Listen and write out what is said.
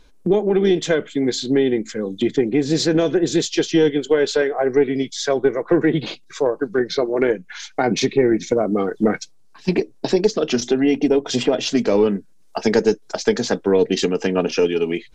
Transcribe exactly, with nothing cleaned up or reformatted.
What, what are we interpreting this as meaning, Phil? Do you think is this another? Is this just Jurgen's way of saying I really need to sell Divock Origi before I can bring someone in, and Shaqiri for that matter? I think it, I think it's not just Origi though, because if you actually go and I think I did, I think I said broadly similar thing on a show the other week.